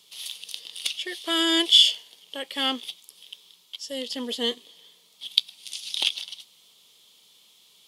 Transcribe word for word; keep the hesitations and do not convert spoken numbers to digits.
shirt punch dot com. Save ten percent.